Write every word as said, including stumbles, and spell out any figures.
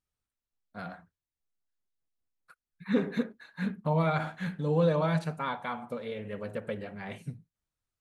อ่าเพราะว่ารู้เลยว่าชะตากรรมตัวเองเนี่ยมันจะเป็นยังไง